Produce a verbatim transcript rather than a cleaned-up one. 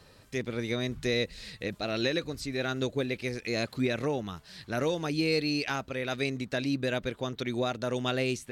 praticamente eh, parallele, considerando quelle che eh, qui a Roma. La Roma ieri apre la vendita libera per quanto riguarda Roma Leicester